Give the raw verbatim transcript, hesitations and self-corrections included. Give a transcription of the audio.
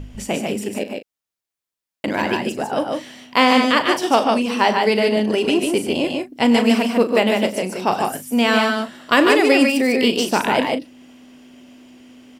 the same piece of paper and writing as well. And at the top, we had written leaving Sydney, and then we had put benefits and costs. Now, I'm going to read through each side.